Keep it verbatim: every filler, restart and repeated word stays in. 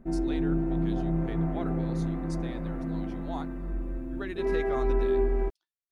later because you paid the water bill, so you can stay in there as long as you want. You're ready to take on the day.